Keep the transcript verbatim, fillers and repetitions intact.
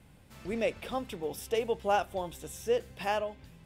We make comfortable, stable platforms to sit, paddle,